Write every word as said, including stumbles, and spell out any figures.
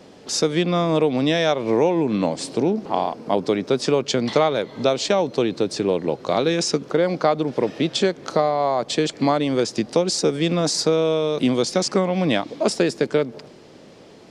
Să vină în România, iar rolul nostru, a autorităților centrale, dar și a autorităților locale, e să creăm cadrul propice ca acești mari investitori să vină să investească în România. Asta este, cred,